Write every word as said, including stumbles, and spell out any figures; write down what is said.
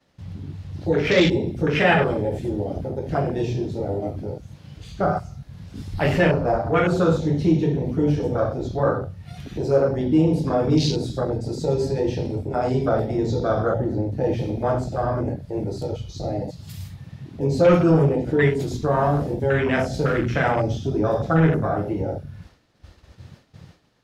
foreshadowing, foreshadowing, if you want, of the kind of issues that I want to discuss. I said that what is so strategic and crucial about this work is that it redeems mimesis from its association with naive ideas about representation, once dominant in the social sciences. In so doing, it creates a strong and very necessary challenge to the alternative idea